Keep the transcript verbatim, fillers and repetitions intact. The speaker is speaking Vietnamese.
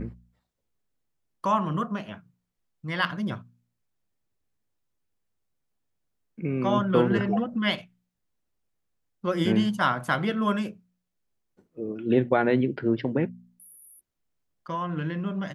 Con mà nuốt mẹ, nghe lạ thế nhỉ? Ừ, con lớn lên nuốt mẹ, gợi ý ừ. đi, chả chả biết luôn ý. Ừ, liên quan đến những thứ trong bếp. Con lớn lên nuốt mẹ